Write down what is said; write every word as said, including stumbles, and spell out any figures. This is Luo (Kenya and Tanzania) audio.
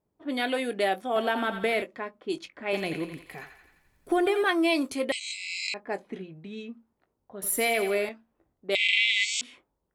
nyalo yude adhola maber ka kech kae Nairobi ka. Kuonde mang'eny tedo kaka three D, Kosewe,